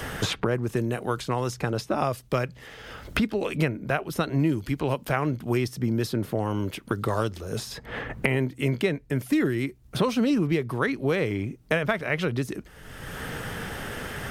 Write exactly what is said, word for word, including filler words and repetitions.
spread within networks and all this kind of stuff. But people, again, that was not new. People found ways to be misinformed regardless. And again, in theory, social media would be a great way. And in fact, actually, just